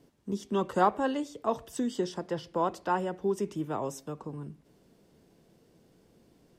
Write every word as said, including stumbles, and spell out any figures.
Nicht nur körperlich, auch psychisch hat der Sport daher positive Auswirkungen.